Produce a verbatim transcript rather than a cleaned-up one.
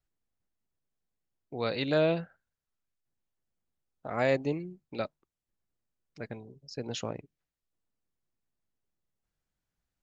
وإلى عاد. لا، ده كان سيدنا شعيب.